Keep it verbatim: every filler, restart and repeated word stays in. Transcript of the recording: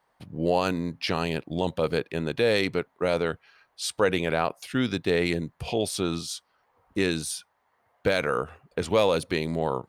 one giant lump of it in the day, but rather spreading it out through the day in pulses is better, as well as being more